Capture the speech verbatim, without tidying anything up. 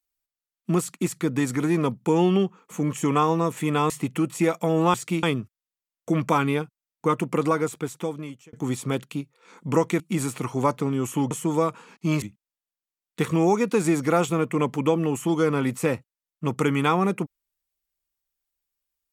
Мъск иска да изгради напълно функционална финансова институция онлайн. Компания, която предлага спестовни и чекови сметки, брокер и застрахователни услуги. Технологията за изграждането на подобна услуга е на лице, но преминаването